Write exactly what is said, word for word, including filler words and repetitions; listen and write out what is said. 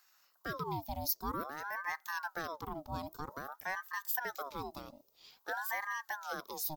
Pandemi virus corona membuat kehidupan perempuan korban konflik semakin rentan. Melusuri bagian isu